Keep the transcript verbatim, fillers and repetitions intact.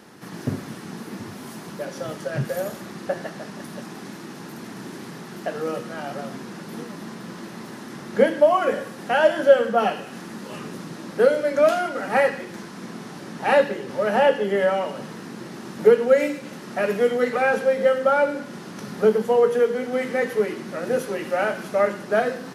Got some sacked out? Had a rough night, huh? Good morning. How is everybody? Doom and gloom or happy? Happy. We're happy here, aren't we? Good week. Had a good week last week, everybody? Looking forward to a good week next week, or this week, right? Starts today.